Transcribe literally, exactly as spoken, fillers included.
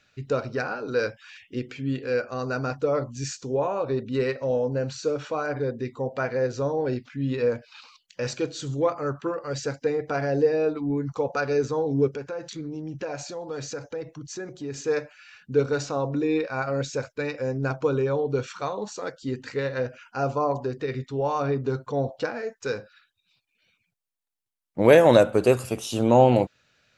éditorial. Et puis, euh, en amateur d'histoire, eh bien, on aime ça faire euh, des comparaisons. Et puis, euh, est-ce que tu vois un peu un certain parallèle ou une comparaison ou euh, peut-être une imitation d'un certain Poutine qui essaie de ressembler à un certain euh, Napoléon de France, hein, qui est très euh, avare de territoire et de conquête? Ouais, on a peut-être effectivement